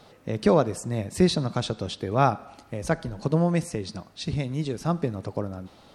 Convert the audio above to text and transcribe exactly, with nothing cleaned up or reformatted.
えー、今日はですね、聖書の箇所としては、えー、さっきの子どもメッセージの詩編にじゅうさん編のところなんです。